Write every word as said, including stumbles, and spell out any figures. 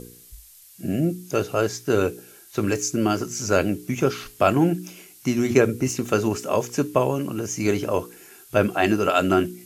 Das heißt, äh, zum letzten Mal sozusagen Bücherspannung, die du hier ein bisschen versuchst aufzubauen und das sicherlich auch beim einen oder anderen